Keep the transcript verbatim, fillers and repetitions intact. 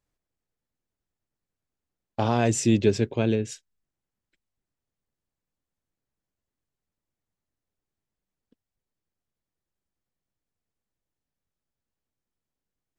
Ay, sí, yo sé cuál es.